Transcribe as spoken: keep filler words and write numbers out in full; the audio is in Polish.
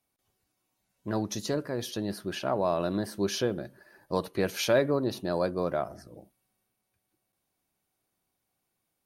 Nauczycielka jeszcze nie słyszała, ale my słyszymy - od pierwszego nieśmiałego razu.